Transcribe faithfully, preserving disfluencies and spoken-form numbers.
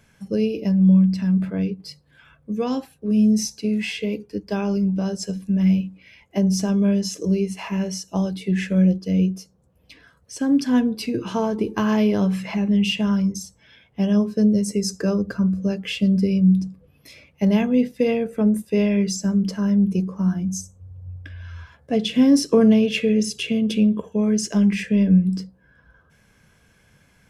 Lovely and more temperate. Rough winds do shake the darling buds of May, and summer's lease has all too short a date. Sometime too hot the eye of heaven shines, and often is his gold complexion dimmed, and every fair from fair sometime declines. By chance or nature's changing course untrimmed,